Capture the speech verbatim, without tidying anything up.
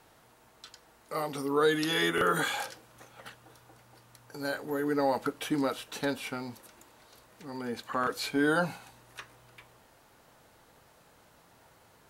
onto the radiator, and that way we don't want to put too much tension on these parts here.